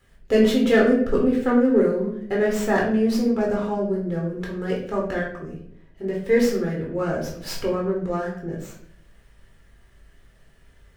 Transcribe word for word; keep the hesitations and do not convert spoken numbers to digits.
Then she gently put me from the room, and I sat musing by the hall window until night fell darkly, and a fearsome night it was, of storm and blackness.